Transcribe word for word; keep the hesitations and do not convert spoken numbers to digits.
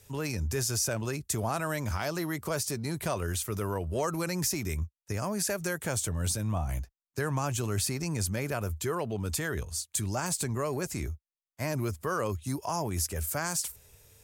and disassembly to honoring highly requested new colors for their award-winning seating, they always have their customers in mind. Their modular seating is made out of durable materials to last and grow with you. And with Burrow, you always get fast,